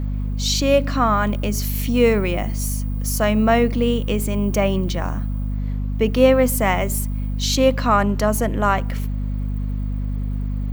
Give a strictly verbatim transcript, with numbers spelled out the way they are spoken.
Shere Khan is furious, so Mowgli is in danger. Bagheera says Shere Khan doesn't like